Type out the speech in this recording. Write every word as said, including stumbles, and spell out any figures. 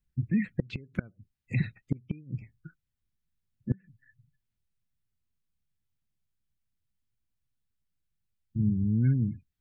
เป็นทริปแบบอีติ้งอืม